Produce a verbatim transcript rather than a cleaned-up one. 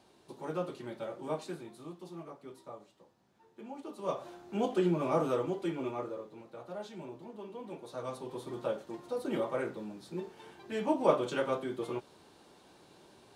これだと決めたら浮気せずにずっとその楽器を使う人で、もう一つはもっといいものがあるだろうもっといいものがあるだろうと思って新しいものをどんどんどんどんこう探そうとするタイプとふたつに分かれると思うんですね。で僕はどちらかというとその